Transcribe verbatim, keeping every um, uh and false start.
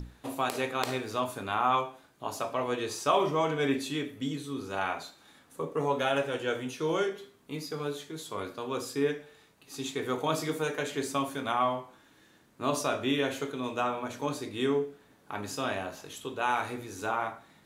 Vamos fazer aquela revisão final. Nossa prova de São João de Meriti, Bisuzaço. Foi prorrogada até o dia vinte e oito e encerrou as inscrições. Então você que se inscreveu, conseguiu fazer a inscrição final, não sabia, achou que não dava, mas conseguiu. A missão é essa, estudar, revisar,